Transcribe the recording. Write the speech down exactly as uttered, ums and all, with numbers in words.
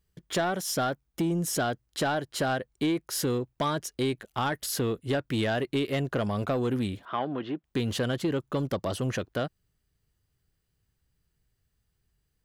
चार सात तीन सात चार चार एक स पांच एक आठ स ह्या पी.आर.ए.एन. क्रमांका वरवीं हांव म्हजी पेन्शनाची रक्कम तपासूंक शकतां?